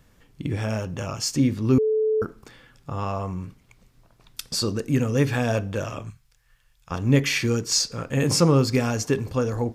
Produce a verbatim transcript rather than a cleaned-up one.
You had uh, Steve Lukather. Um, so that, you know, they've had uh, uh, Nick Schutz, uh, and some of those guys didn't play their whole